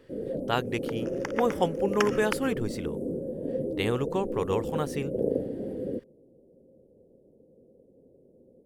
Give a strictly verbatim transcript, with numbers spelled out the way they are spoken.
তাক দেখি মই সম্পূৰ্ণৰূপে আচৰিত হৈছিলোঁ। তেওঁলোকৰ প্ৰদৰ্শন আছিল